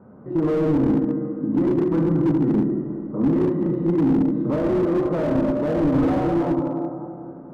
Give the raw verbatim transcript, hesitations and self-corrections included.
Сегодня дети победители вместе с ними, своими руками, своим разумом